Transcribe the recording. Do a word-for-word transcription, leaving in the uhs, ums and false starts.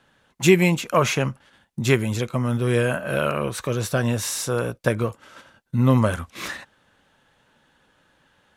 dziewięć osiem dziewięć. Rekomenduję skorzystanie z tego numeru.